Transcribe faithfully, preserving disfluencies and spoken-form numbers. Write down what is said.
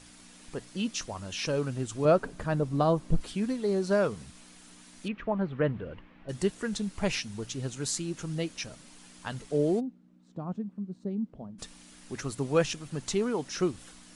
But each one has shown in his work a kind of love peculiarly his own. Each one has rendered a different impression which he has received from nature, and all starting from the same point, which was the worship of material truth,